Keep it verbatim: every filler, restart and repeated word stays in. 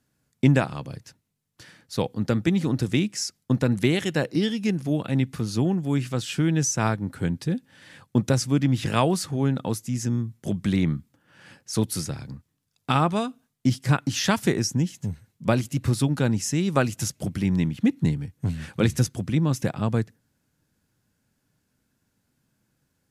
in der Arbeit. So, und dann bin ich unterwegs und dann wäre da irgendwo eine Person, wo ich was Schönes sagen könnte und das würde mich rausholen aus diesem Problem, sozusagen. Aber ich, kann, ich schaffe es nicht, mhm. weil ich die Person gar nicht sehe, weil ich das Problem nämlich mitnehme, mhm. weil ich das Problem aus der Arbeit